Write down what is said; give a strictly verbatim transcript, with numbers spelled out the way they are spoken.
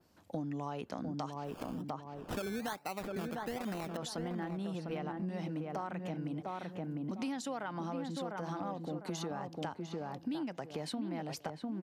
on laitonta. On laitonta. Se oli hyvä, että avasit noita termejä. Tuossa mennään niihin vielä myöhemmin tarkemmin. tarkemmin. Mutta ihan suoraan mä haluaisin sulta tähän alkuun kysyä, että minkä takia sun mielestä